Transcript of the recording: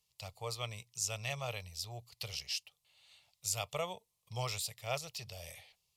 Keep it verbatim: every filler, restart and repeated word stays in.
takozvani zanemareni zvuk tržištu. Zapravo, može se kazati da je